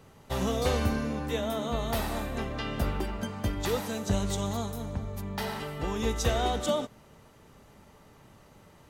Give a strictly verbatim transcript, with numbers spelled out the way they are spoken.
忘掉，就算假装，我也假装。